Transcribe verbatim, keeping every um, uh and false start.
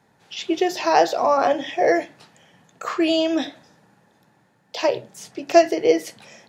She just has on her cream tights because it is